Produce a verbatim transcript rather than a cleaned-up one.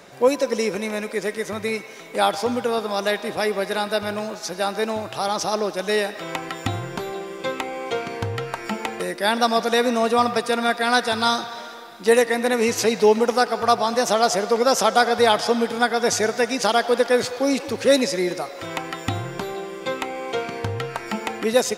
कोई तकलीफ नहीं मैनू किसी किस्म की। अठ सौ मीटर का दमाला एटी फाइव वजरां का मैनू सजाते नूं अठारह साल हो चले है। कहने का मतलब है भी नौजवान बच्चों मैं कहना चाहना जेडे कहते हैं भी सही दो मीटर का कपड़ा पाते साड़ा सिर दुखता, साडा कदे अठ सौ मीटर ना कदे सिर ते की सारा कुछ कोई दुखे ही नहीं शरीर का। भी जे